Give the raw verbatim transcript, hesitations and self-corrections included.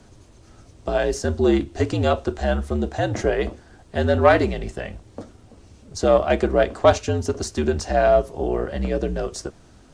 by simply picking up the pen from the pen tray and then writing anything. So I could write questions that the students have or any other notes that